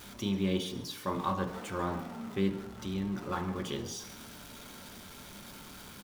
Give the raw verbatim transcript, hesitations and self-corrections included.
deviations from other Dravidian languages.